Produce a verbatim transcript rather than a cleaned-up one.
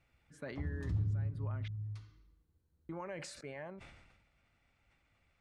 that your designs will actually. You want to expand